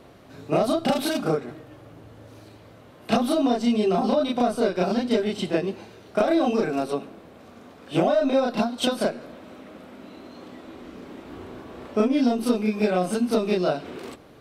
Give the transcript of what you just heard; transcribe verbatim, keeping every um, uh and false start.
나서 탑승 거려. 탑승 마진이 나로니 파서 가는 제리 치다니 가리 온 거를 나서. 영화 매와 다 쳤어. 어미 넘성긴 거랑 선성긴라.